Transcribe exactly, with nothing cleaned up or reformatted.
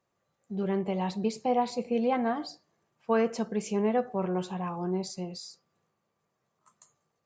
Durante las vísperas sicilianas fue hecho prisionero por los aragoneses.